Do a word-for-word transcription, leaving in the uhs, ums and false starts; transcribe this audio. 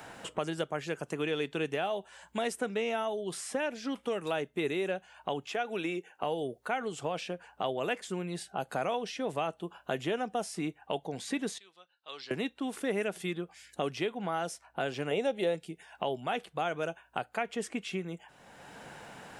Os padrinhos a partir da categoria Leitor Ideal, mas também ao Sérgio Torlai Pereira, ao Thiago Lee, ao Carlos Rocha, ao Alex Nunes, a Carol Chiovato, a Diana Passi, ao Concílio Silva, ao Janito Ferreira Filho, ao Diego Mas, a Janaína Bianchi, ao Mike Bárbara, a Kátia Schettini,